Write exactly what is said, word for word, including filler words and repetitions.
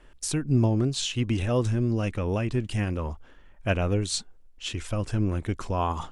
Certain moments she beheld him like a lighted candle, at others she felt him like a claw.